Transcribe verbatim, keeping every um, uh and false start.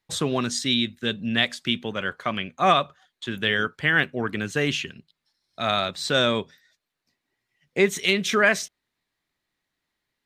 also want to see the next people that are coming up to their parent organization. Uh, so it's interesting.